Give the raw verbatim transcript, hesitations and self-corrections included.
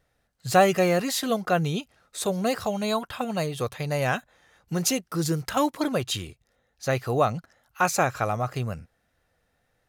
जायगायारि श्रीलंकानि संनाय-खावनायाव थावनाय जथायनाया मोनसे गोजोनथाव फोरमायथि, जायखौ आं आसा खालामाखैमोन!